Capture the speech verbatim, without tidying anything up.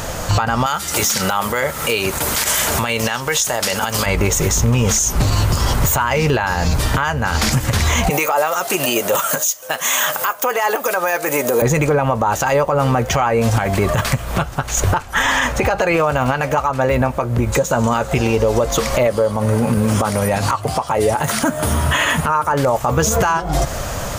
Panama is number eight. My number seven on my list is Miss Thailand, Ana. Hindi ko alam apelido. Actually, alam ko na may apelido, guys. Hindi ko lang mabasa. Ayoko lang mag-trying hard dito. Si Catriona nga, nagkakamali ng pagbigkas ng mga apelido whatsoever. Mang, ano yan. Ako pa kaya. Nakakaloka. Basta,